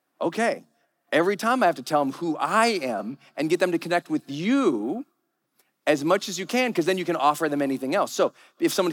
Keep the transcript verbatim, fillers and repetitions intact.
Okay, every time I have to tell them who I am and get them to connect with you as much as you can, because then you can offer them anything else. So if someone